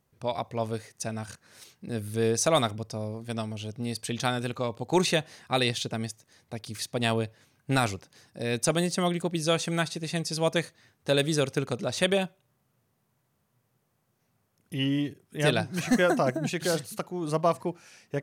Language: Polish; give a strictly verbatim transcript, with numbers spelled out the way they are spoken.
po Apple'owych cenach w salonach, bo to wiadomo, że nie jest przeliczane tylko po kursie, ale jeszcze tam jest taki wspaniały narzut. Co będziecie mogli kupić za osiemnaście tysięcy złotych? Telewizor tylko dla siebie. I ja, Tyle. Mi się, tak, mi się kojarzy z taką zabawką, jak